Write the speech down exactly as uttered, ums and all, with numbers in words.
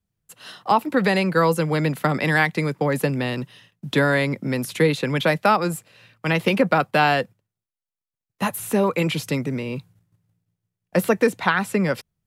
often preventing girls and women from interacting with boys and men during menstruation, which I thought was, when I think about that, that's so interesting to me. It's like this passing of